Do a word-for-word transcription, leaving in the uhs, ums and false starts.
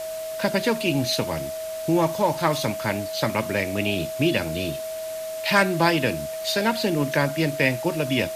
ข้าพเจ้ากิ่งสวรรค์หัวข้อข่าวสำคัญสำหรับแรงมื้อนี้มีดังนี้ท่านไบเดนสนับสนุนการเปลี่ยนแปลงกฎระเบียบ